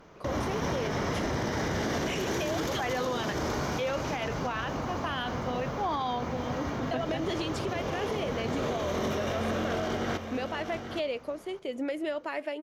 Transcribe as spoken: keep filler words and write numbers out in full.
Com certeza. Eu, pai da Luana, eu quero quatro contatos e como. Pelo menos a gente que vai trazer, né, de volta da nossa mãe. Meu pai vai querer, com certeza, mas meu pai vai